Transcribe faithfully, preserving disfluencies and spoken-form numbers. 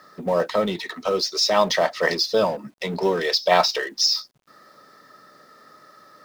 Morricone to compose the soundtrack for his film, Inglourious Basterds.